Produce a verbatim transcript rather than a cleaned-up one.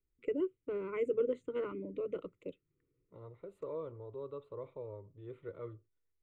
كده، فعايزة برضه اشتغل على الموضوع ده اكتر. انا بحس اه الموضوع ده بصراحة بيفرق قوي.